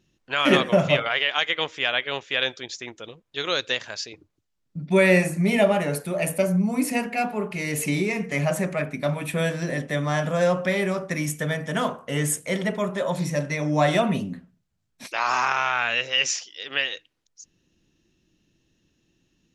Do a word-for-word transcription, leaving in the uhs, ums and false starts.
No, no, confío. Hay que, hay que confiar, hay que confiar en tu instinto, ¿no? Yo creo de Texas, sí. Pues mira, Mario, tú estás muy cerca porque sí, en Texas se practica mucho el, el tema del rodeo, pero tristemente no. Es el deporte oficial de Wyoming. Ah, es, me-